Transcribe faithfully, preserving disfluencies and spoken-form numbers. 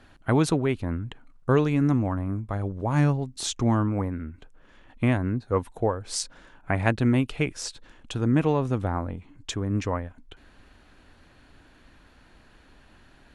I was awakened early in the morning by a wild storm wind, and, of course, I had to make haste to the middle of the valley to enjoy it.